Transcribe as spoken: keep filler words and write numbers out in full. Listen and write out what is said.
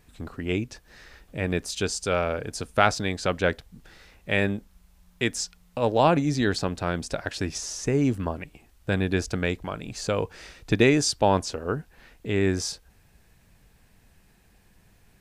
you can create. And it's just, uh, it's a fascinating subject. And it's a lot easier sometimes to actually save money than it is to make money. So today's sponsor is